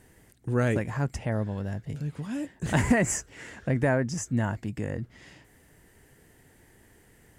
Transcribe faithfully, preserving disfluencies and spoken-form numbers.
Right. Like, how terrible would that be? Like, what? Like, that would just not be good.